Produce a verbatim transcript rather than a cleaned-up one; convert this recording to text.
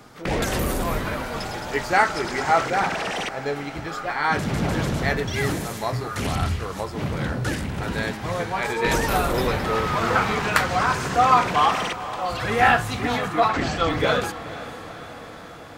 Exactly, we have that. And then you can just add, you can just edit in a muzzle flash or a muzzle flare. And then you can edit in a bullet or a bullet. Last stock, boss. Yeah, C P U is so good.